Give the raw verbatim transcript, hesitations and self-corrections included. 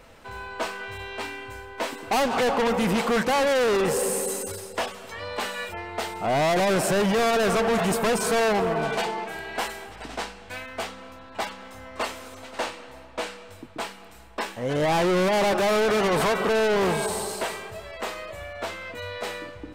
Aunque con dificultades, ahora el Señor está muy dispuesto. Y ayudar a cada uno de nosotros